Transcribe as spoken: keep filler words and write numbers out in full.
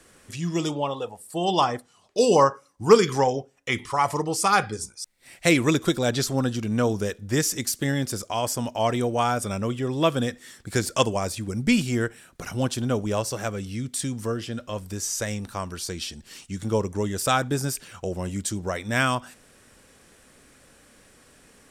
if you really want to live a full life or really grow a profitable side business. Hey, really quickly, I just wanted you to know that this experience is awesome audio-wise, and I know you're loving it because otherwise you wouldn't be here, but I want you to know we also have a YouTube version of this same conversation. You can go to Grow Your Side Business over on YouTube right now.